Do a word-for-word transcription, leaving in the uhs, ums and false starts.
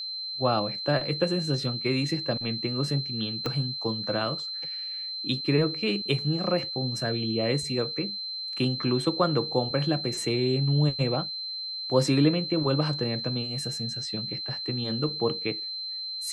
Wow, esta, esta sensación que dices también tengo sentimientos encontrados y creo que es mi responsabilidad decirte que incluso cuando compres la P C nueva, posiblemente vuelvas a tener también esa sensación que estás teniendo porque